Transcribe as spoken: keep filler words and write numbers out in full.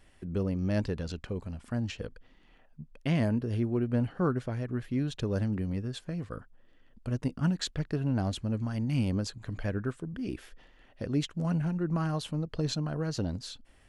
Billy meant it as a token of friendship, and he would have been hurt if I had refused to let him do me this favor. But at the unexpected announcement of my name as a competitor for beef, at least one hundred miles from the place of my residence,